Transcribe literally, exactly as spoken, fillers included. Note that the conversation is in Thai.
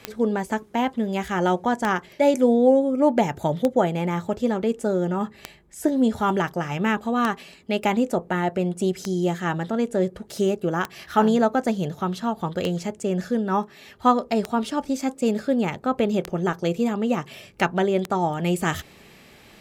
ทุนมาสักแป๊บนึงเนี่ยค่ะเราก็จะได้รู้รูปแบบของผู้ป่วยในอนาคตที่เราได้เจอเนาะซึ่งมีความหลากหลายมากเพราะว่าในการที่จบมาเป็น จี พี อะค่ะมันต้องได้เจอทุกเคสอยู่ละคราวนี้เราก็จะเห็นความชอบของตัวเองชัดเจนขึ้นเนาะพอไอ้ความชอบที่ชัดเจนขึ้นเนี่ยก็เป็นเหตุผลหลักเลยที่ทำให้อยากกลับมาเรียนต่อในสาขา